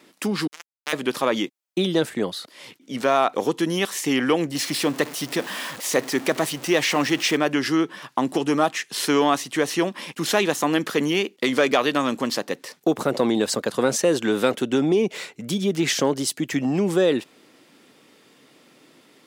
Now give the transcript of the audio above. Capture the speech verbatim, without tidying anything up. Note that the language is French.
toujours rêve de travailler. Et il l'influence. Il va retenir ces longues discussions tactiques, cette capacité à changer de schéma de jeu en cours de match selon la situation. Tout ça, il va s'en imprégner et il va le garder dans un coin de sa tête. Au printemps mille neuf cent quatre-vingt-seize, le vingt-deux mai, Didier Deschamps dispute une nouvelle